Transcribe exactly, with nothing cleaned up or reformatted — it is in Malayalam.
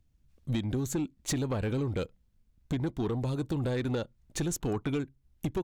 വിൻഡോസിൽ ചില വരകളുണ്ട്, പിന്നെ പുറംഭാഗത്തുണ്ടായിരുന്ന ചില സ്പോട്ടുകൾ ഇപ്പൊ